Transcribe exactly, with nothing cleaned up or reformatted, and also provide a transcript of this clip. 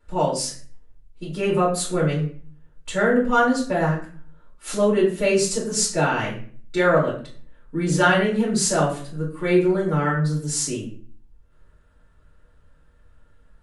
pulse. He gave up swimming, turned upon his back, floated face to the sky, derelict, resigning himself to the cradling arms of the sea.